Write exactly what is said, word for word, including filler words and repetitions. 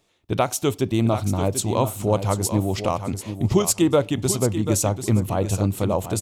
Der DAX dürfte demnach nahezu auf Vortagesniveau starten. Impulsgeber gibt es aber wie gesagt im weiteren Verlauf des